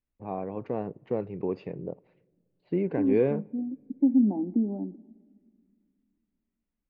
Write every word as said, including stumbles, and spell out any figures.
它，然后赚赚挺多钱的，所以感嗯，觉投资就是蛮利润的。